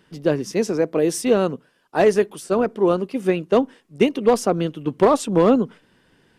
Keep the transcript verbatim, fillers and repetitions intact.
das licenças é para esse ano. A execução é para o ano que vem. Então, dentro do orçamento do próximo ano,